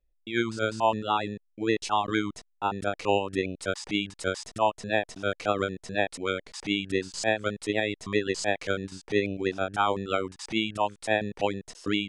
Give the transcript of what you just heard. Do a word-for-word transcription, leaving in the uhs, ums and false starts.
Users online, which are root, and according to speedtest dot net the current network speed is seventy-eight milliseconds ping with a download speed of ten point three